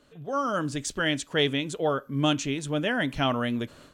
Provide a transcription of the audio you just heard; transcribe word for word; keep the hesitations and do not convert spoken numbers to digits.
Worms experience cravings or munchies when they're encountering the